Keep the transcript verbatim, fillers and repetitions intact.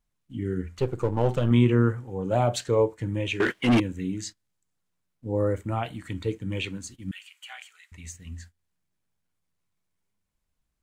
Your typical multimeter or lab scope can measure any of these, or if not, you can take the measurements that you make and calculate these things.